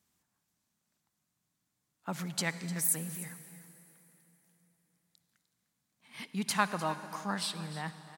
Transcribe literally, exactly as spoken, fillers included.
of rejecting the Savior. You talk about crushing the,